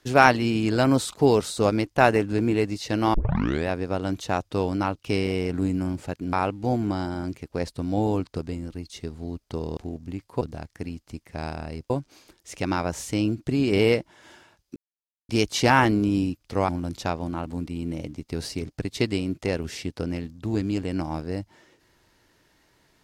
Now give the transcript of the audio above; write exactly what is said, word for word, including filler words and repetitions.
Svali l'anno scorso, a metà del duemiladiciannove, aveva lanciato un anche lui non fa un album, anche questo molto ben ricevuto pubblico da critica, e si chiamava Sempre, e dieci anni non lanciava un album di inediti, ossia il precedente era uscito nel duemilanove.